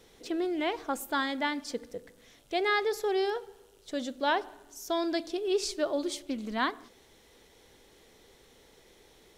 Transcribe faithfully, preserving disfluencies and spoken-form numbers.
Kiminle? Hastaneden çıktık. Genelde soruyu çocuklar sondaki iş ve oluş bildiren